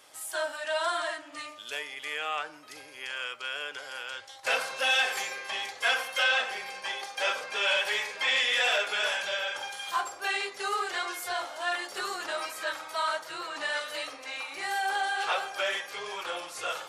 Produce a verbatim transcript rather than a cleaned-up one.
سهرة عندي ليلي عندي يا بنات تختة هندي تختة هندي تختة هندي يا بنات حبيتونا وسهرتونا وسمعتونا غنيات حبيتونا وسهرتونا